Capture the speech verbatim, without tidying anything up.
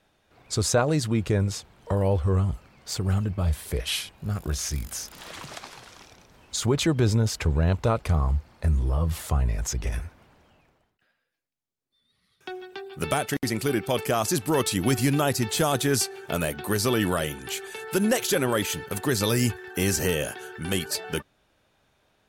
So Sally's weekends are all her own, surrounded by fish, not receipts. Switch your business to ramp dot com and love finance again. The Batteries Included podcast is brought to you with United Chargers and their Grizzly range. The next generation of Grizzly is here. Meet the